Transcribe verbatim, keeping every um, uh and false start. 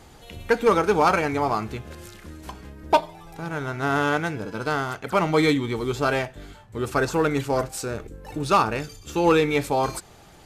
Cattura Gardevoir e andiamo avanti. E poi non voglio aiuti, voglio usare... Voglio fare solo le mie forze. Usare? Solo le mie forze.